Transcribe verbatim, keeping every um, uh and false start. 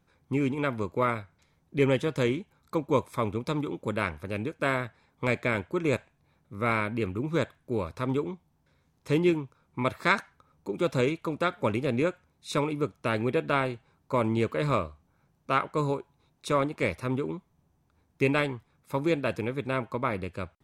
như những năm vừa qua. Điều này cho thấy công cuộc phòng chống tham nhũng của Đảng và Nhà nước ta ngày càng quyết liệt và điểm đúng huyệt của tham nhũng. Thế nhưng, mặt khác cũng cho thấy công tác quản lý nhà nước trong lĩnh vực tài nguyên đất đai còn nhiều kẽ hở, tạo cơ hội cho những kẻ tham nhũng. Tiến Anh, phóng viên Đài Tiếng nói Việt Nam có bài đề cập.